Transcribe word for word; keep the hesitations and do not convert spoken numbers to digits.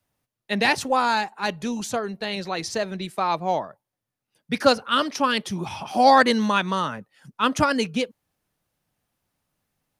And that's why I do certain things like seventy-five hard, because I'm trying to harden my mind. I'm trying to get